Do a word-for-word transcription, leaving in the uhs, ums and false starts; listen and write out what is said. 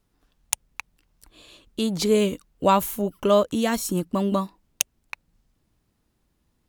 Ije wafu klɔ iya si kpɔŋgbɔŋ.